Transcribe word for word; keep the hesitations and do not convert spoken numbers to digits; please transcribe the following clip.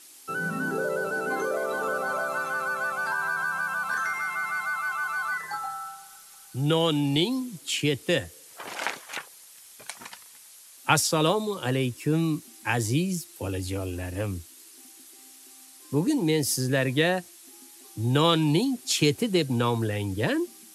Nonning cheti. Assalomu alaykum aziz bolajonlarim. Bugun men sizlarga nonning cheti deb nomlangan